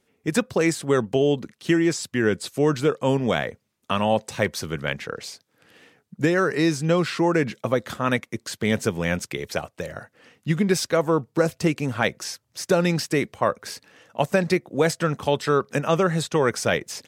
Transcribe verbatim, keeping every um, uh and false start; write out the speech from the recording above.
It's a place where bold, curious spirits forge their own way on all types of adventures. There is no shortage of iconic, expansive landscapes out there. You can discover breathtaking hikes, stunning state parks, authentic Western culture, and other historic sites,